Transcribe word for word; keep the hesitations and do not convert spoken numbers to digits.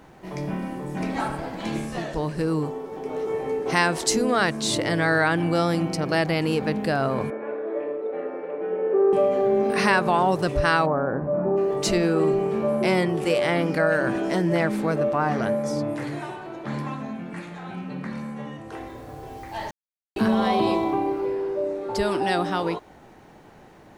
People who have too much and are unwilling to let any of it go have all the power to end the anger and therefore the violence. I don't know how we